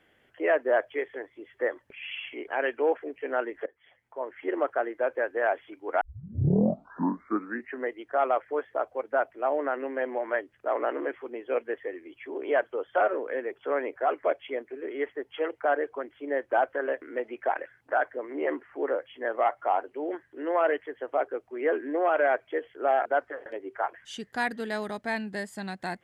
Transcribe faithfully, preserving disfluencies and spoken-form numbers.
Cheia de acces în sistem și are două funcționalități. Confirmă calitatea de asigurare. Serviciul medical a fost acordat la un anume moment, la un anume furnizor de serviciu, iar dosarul electronic al pacientului este cel care conține datele medicale. Dacă mie îmi fură cineva cardul, nu are ce să facă cu el, nu are acces la datele medicale. Și cardul european de sănătate?